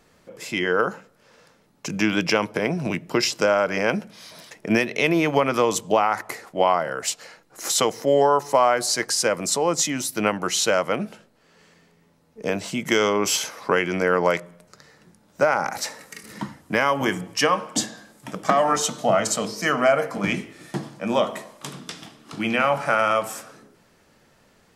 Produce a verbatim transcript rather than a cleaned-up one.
here to do the jumping. We push that in, and then any one of those black wires. So four, five, six, seven. So let's use the number seven. And he goes right in there like that. Now we've jumped the power supply, so theoretically, and look, we now have